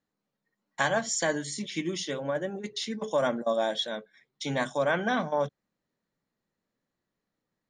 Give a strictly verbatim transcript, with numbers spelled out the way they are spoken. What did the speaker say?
طرف صد و سی کیلوشه اومده میگه چی بخورم لاغر شم، چی نخورم نه ها.